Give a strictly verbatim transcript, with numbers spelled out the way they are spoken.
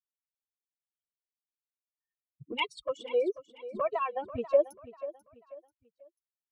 Next question is, what are the features